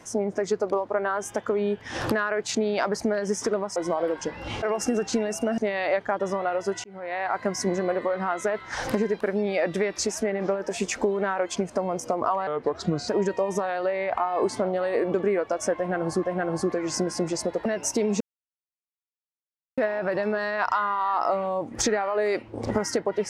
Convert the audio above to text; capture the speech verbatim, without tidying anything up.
Takže to bylo pro nás takový náročný, aby jsme zjistili vlastně zvládli dobře. Vlastně začínali jsme, jaká ta zóna rozhodčího je a kam si můžeme dovolit házet, takže ty první dvě, tři směny byly trošičku náročný v tomhle tom, ale pak jsme se už do toho zajeli a už jsme měli dobrý rotace, těch nadhozů, těch nadhozů, takže si myslím, že jsme to hned s tím, že vedeme a uh, přidávali prostě po těch